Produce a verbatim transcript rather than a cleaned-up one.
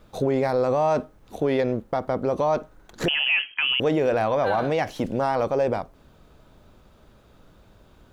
คุยกันแล้วก็คุยกันแป๊บๆแล้วก็คือก็เยอะแล้วก็แบบว่าไม่อยากคิดมากแล้วก็เลยแบบ